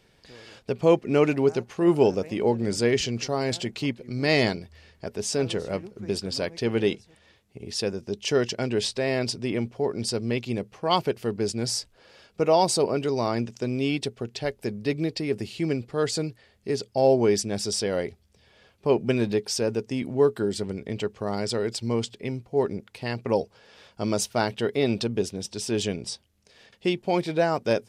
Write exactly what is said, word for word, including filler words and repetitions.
The Pope noted with approval that the organization tries to keep man at the center of business activity. He said that the Church understands the importance of making a profit for business, but also underlined that the need to protect the dignity of the human person is always necessary. Pope Benedict said that the workers of an enterprise are its most important capital and must factor into business decisions. He pointed out that